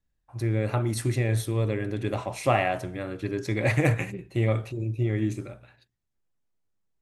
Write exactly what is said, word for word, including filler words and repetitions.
这个他们一出现，所有的人都觉得好帅啊，怎么样的？觉得这个挺有挺挺有意思的。